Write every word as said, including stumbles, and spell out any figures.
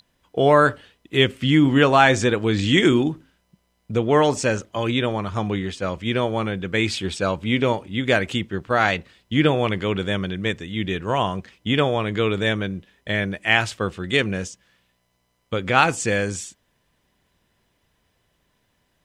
Or if you realize that it was you, the world says, oh, you don't want to humble yourself. You don't want to debase yourself. You don't. You got to keep your pride. You don't want to go to them and admit that you did wrong. You don't want to go to them and, and ask for forgiveness. But God says,